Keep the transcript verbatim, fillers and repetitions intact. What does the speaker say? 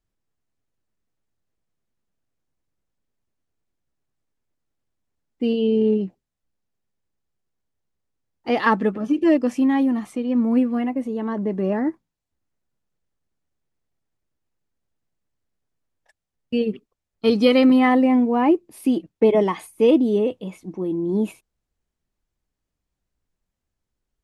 Sí. Eh, a propósito de cocina, hay una serie muy buena que se llama The Bear. Sí. El Jeremy Allen White, sí, pero la serie es buenísima.